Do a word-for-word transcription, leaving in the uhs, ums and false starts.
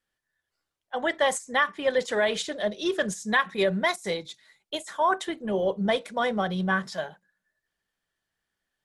And with their snappy alliteration and even snappier message, it's hard to ignore Make My Money Matter.